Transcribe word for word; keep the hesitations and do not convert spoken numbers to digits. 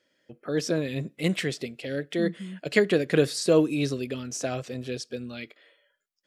person, an interesting character, mm-hmm. a character that could have so easily gone south and just been like